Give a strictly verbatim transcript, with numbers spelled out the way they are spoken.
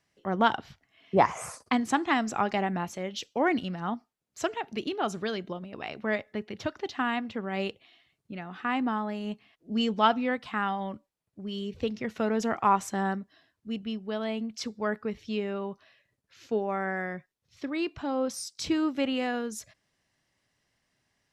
or love. Yes. And sometimes I'll get a message or an email. Sometimes the emails really blow me away, where like they took the time to write, you know, hi, Molly, we love your account. We think your photos are awesome. We'd be willing to work with you for three posts, two videos.